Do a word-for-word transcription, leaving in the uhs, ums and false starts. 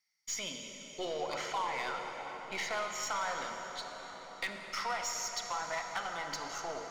sea, or a fire, he felt silent, impressed by their elemental force.